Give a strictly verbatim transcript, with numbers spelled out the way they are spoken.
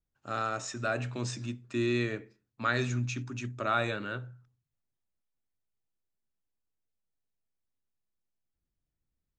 a cidade conseguir ter mais de um tipo de praia, né?